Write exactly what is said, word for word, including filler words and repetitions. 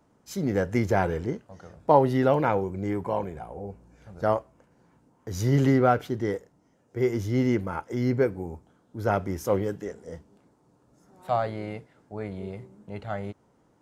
ရှိနေတဲ့တေးကြတယ်လေပေါင်ရီလောင်းတာကိုနေကိုကောင်းနေတာ哦ကြောင့်အရေးလေးပါဖြစ်တဲ့ဘေးအရေးတွေမှာအေးဘက်ကိုဦးစားပေးဆောင်ရွက်တင်တယ်စာရေးဝေးရေးနေထိုင်ရေး